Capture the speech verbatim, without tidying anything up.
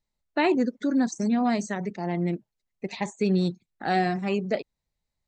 فعادي دكتور نفساني هو هيساعدك على ان تتحسني. آه هيبدأ